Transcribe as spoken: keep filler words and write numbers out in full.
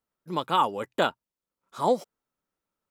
म्हाका आवडटा. हांव